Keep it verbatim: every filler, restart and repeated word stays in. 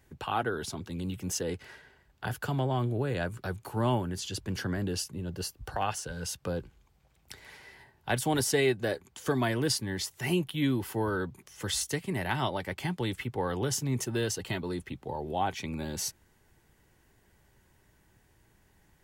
potter or something, and you can say, I've come a long way. I've I've grown. It's just been tremendous, you know, this process. But I just want to say that for my listeners, thank you for for sticking it out. Like, I can't believe people are listening to this. I can't believe people are watching this.